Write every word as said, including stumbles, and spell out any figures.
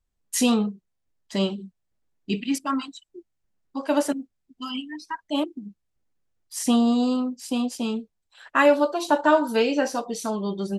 Sim, sim. E principalmente porque você não vai gastar tempo. Sim, sim, sim. Ah, eu vou testar talvez essa opção do, dos